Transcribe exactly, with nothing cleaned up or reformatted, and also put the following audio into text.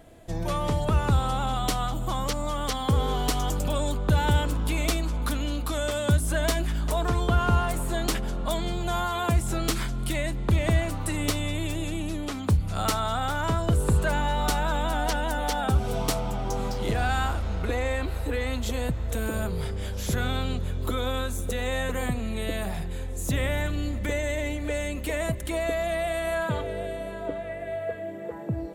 Шын көздеріңе сенбей мен кеткен.